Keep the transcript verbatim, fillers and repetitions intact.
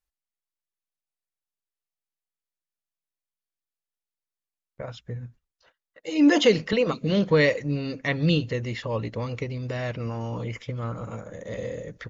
Caspita. E invece il clima comunque mh, è mite di solito, anche d'inverno il clima è più